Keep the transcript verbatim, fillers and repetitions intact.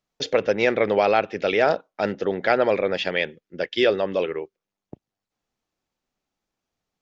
pretenien renovar l'art italià entroncant amb el Renaixement, d'aquí el nom del grup.